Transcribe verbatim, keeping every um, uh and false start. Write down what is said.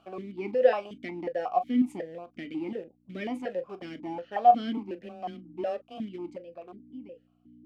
ಎದುರಾಳಿ ತಂಡದ ಅಫೆನ್ಸ್ ಅನ್ನು ತಡೆಯಲು ಬಳಸಬಹುದಾದ ಹಲವಾರು ವಿಭಿನ್ನ ಬ್ಲಾಕಿಂಗ್ ಯೋಜನೆಗಳು ಇವೆ.